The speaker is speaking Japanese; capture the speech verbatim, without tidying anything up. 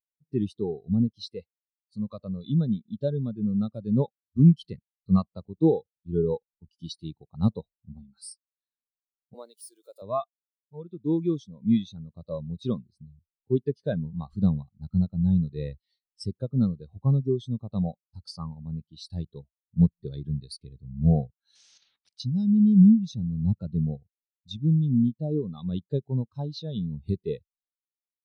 ってる人をお招きして、その方の今に至るまでの中での分岐点となったことをいろいろお聞きしていこうかなと思います。お招きする方は、俺と同業種のミュージシャンの方はもちろんですね、こういった機会もまあ普段はなかなかないので、せっかくなので他の業種の方もたくさんお招きしたいと思ってはいるんですけれども、ちなみにミュージシャンの中でも自分に似たような、まあ一回この会社員を経て、